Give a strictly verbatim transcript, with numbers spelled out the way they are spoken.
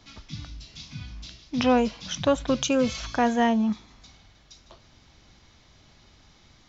джой что случилось в казани